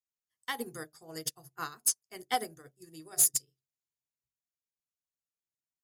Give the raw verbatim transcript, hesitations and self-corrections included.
Edinburgh College of Art and Edinburgh University.